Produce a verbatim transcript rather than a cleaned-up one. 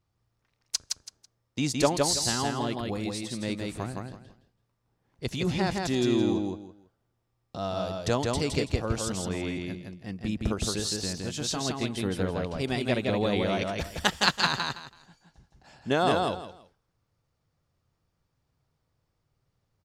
These, These don't, don't sound, sound like, like ways, ways to make, to make a friend. friend. If you, if you have, have to, uh, don't, don't take, take it personally and, and, and be, be persistent, persistent. It just sound like things where they're like, hey man, you gotta go away. You're like, no.